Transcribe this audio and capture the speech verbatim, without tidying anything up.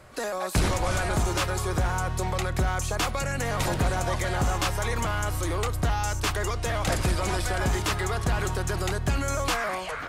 Sigo volando ciudad en ciudad, tumbando el club, ya no paraneo. Con cara de que nada va a salir más, soy un rockstar, tú que goteo. Estoy donde yo les dije que iba a estar, ustedes donde están no lo veo.